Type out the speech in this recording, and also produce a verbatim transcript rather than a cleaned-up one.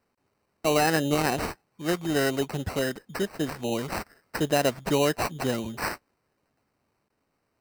Alana Nash regularly compared Biff's voice to that of George Jones.